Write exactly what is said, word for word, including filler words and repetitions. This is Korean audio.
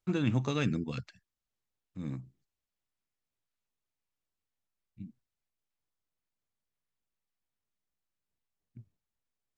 데는 효과가 있는 것 같아. 응. 음,